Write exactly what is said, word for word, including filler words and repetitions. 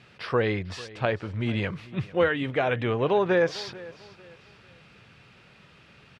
trades type of medium, where you've got to do a little of this,